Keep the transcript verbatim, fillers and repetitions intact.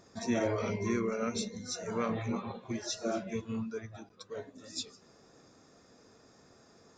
Ababyeyi banjye baranshyigikiye bambwira gukurikira ibyo nkunda aribyo gutwara ibinyabiziga.